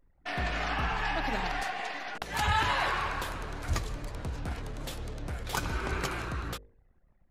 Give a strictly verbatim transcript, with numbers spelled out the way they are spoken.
Look at that.